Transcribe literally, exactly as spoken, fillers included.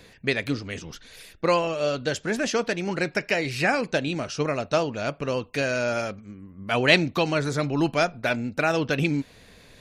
bé, d'aquí uns mesos. Però eh, després d'això tenim un repte que ja el tenim a sobre la taula, però que veurem com es desenvolupa. D'entrada ho tenim